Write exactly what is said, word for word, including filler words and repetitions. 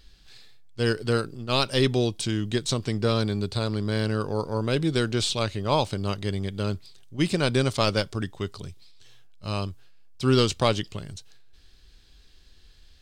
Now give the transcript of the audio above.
they're they're not able to get something done in the timely manner, or or maybe they're just slacking off and not getting it done, we can identify that pretty quickly um, through those project plans.